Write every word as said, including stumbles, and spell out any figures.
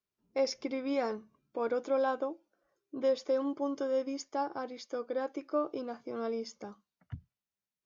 Escribían, por otro lado, desde un punto de vista aristocrático y nacionalista.